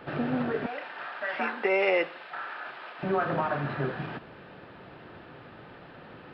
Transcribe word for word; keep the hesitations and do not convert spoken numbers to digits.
She's dead. You are the bottom two.